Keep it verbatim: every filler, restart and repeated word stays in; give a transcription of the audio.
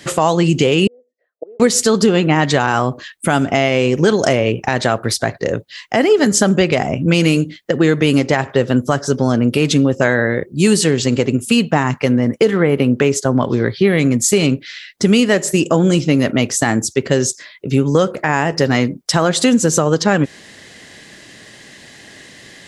Folly days, we're still doing agile from a little a agile perspective, and even some big A, meaning that we were being adaptive and flexible and engaging with our users and getting feedback and then iterating based on what we were hearing and seeing. To me, that's the only thing that makes sense, because if you look at, and I tell our students this all the time,